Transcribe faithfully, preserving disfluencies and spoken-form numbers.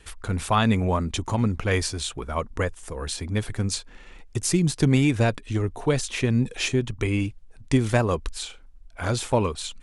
confining one to commonplaces without breadth or significance, it seems to me that your question should be developed as follows.